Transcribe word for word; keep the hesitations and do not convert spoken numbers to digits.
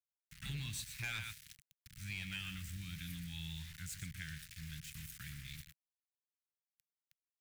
almost half the amount of wood in the wall as compared to conventional framing.